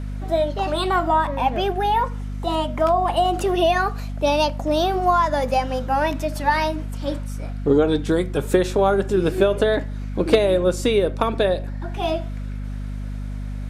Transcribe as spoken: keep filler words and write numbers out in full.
Then clean a lot everywhere. Then go into here. Then clean water. Then we're going to try and taste it. We're going to drink the fish water through the filter? Okay, let's see it. Pump it. Okay.